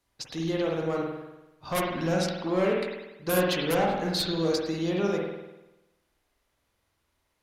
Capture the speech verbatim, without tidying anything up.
Astillero alemán Hauptlastwerk Deutsche Werft en su astillero de